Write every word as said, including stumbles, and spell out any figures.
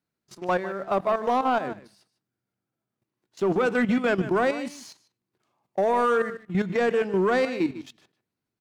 Slayer of our lives. So whether you embrace or you get enraged,